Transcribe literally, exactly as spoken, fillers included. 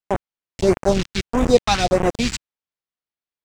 que contribuye para beneficio